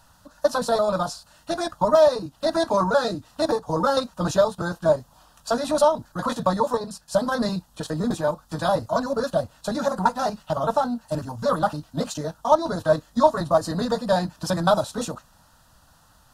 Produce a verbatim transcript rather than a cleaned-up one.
And so say all of us, hip hip hooray, hip hip hooray, hip hip hooray for Michelle's birthday. So there's your song, requested by your friends, sang by me, just for you, Michelle, today, on your birthday. So you have a great day, have a lot of fun, and if you're very lucky, next year, on your birthday, your friends might send me back again to sing another special